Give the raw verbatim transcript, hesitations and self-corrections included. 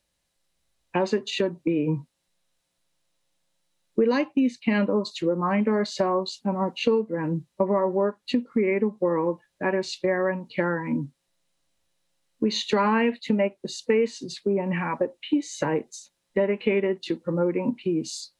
as it should be. We light these candles to remind ourselves and our children of our work to create a world that is fair and caring. We strive to make the spaces we inhabit peace sites dedicated to promoting peace.